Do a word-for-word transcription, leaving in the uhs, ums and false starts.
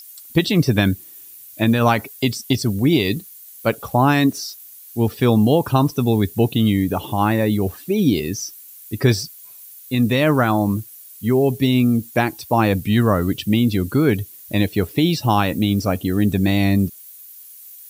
pitching to them, and they're like, it's it's weird, but clients will feel more comfortable with booking you the higher your fee is, because in their realm, you're being backed by a bureau, which means you're good. And if your fee's high, it means like you're in demand.